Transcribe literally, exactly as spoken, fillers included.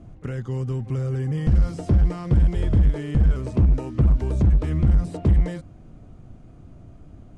Preko duple linije se na meni vidije, zlombo bravo sedim na skini.